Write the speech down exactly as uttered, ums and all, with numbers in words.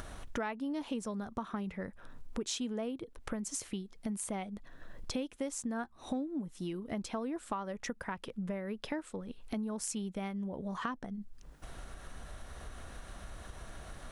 dragging a hazelnut behind her, which she laid at the prince's feet and said, "Take this nut home with you and tell your father to crack it very carefully, and you'll see then what will happen."